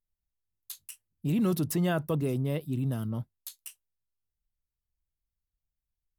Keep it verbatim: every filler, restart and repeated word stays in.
iri na otu tinye atọ ga-enye iri na anọ.